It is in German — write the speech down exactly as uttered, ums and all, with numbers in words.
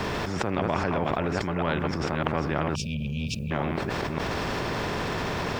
Das ist dann aber halt auch alles manuell, das ist dann quasi alles. Ja, und